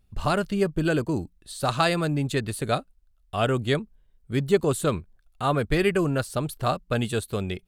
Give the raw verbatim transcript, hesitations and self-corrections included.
భారతీయ పిల్లలకు సహాయం అందించే దిశగా ఆరోగ్యం, విద్య కోసం ఆమె పేరిట ఉన్న సంస్థ పనిచేస్తోంది.